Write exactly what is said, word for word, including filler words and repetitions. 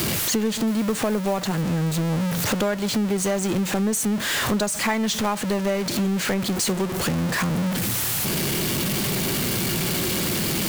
Sie richten liebevolle Worte an ihren Sohn, verdeutlichen, wie sehr sie ihn vermissen und dass keine Strafe der Welt ihnen Frankie zurückbringen kann.